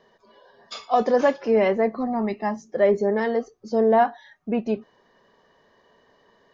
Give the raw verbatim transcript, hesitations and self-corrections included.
Otras actividades económicas tradicionales son la viticultura,